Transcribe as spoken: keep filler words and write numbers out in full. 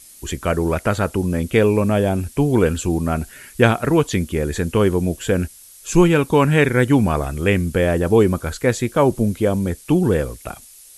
Uusi kadulla tasatunneen kellonajan, tuulen suunnan ja ruotsinkielisen toivomuksen, suojelkoon Herra Jumalan lempeä ja voimakas käsi kaupunkiamme tulelta.